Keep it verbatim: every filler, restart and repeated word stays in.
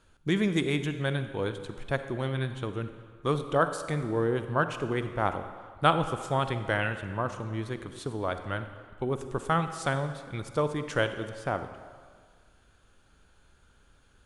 Leaving the aged men and boys to protect the women and children, those dark-skinned warriors marched away to battle, not with the flaunting banners and martial music of civilized men, but with the profound silence and the stealthy tread of the savage.